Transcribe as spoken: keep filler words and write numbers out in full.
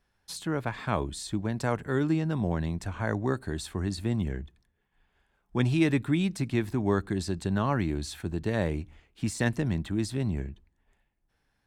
master of a house who went out early in the morning to hire workers for his vineyard. When he had agreed to give the workers a denarius for the day, he sent them into his vineyard.